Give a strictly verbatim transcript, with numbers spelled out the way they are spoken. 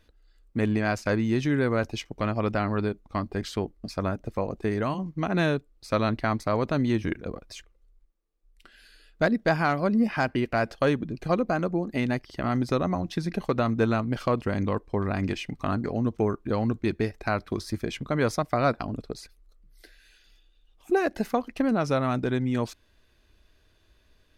ملی مذهبی یه جوری روایتش بکنه، حالا در مورد کانتکست و مثلا اتفاقات ایران من مثلا کم سوادم یه جوری روایتش کنم. ولی به هر حال یه حقیقت هایی بوده که حالا بنا به اون عینکی که من میذارم، من اون چیزی که خودم دلم میخواد رو انگار پر رنگش میکنم، یا اونو پر یا اونو بهتر توصیفش میکنم، یا اصلا فقط همونو توصیف. حالا اتفاقی که به نظر من داره میفته